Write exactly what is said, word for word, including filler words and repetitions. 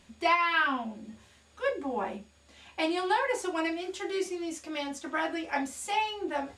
down. Good boy. And you'll notice that when I'm introducing these commands to Bradley, I'm saying them